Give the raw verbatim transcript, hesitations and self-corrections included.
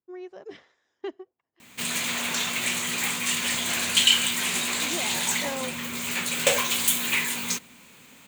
Reason. Yeah, so